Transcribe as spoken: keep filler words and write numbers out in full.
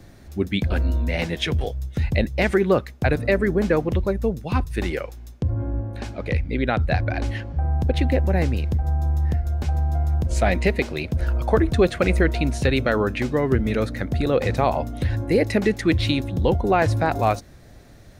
would be unmanageable, and every look out of every window would look like the W A P video. Okay, maybe not that bad, but you get what I mean. Scientifically, according to a twenty thirteen study by Rodrigo Ramirez Campillo et al., they attempted to achieve localized fat loss